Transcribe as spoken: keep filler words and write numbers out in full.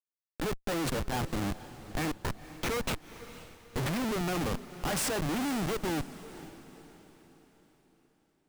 Good things are happening. And church, if you remember, I said we didn't get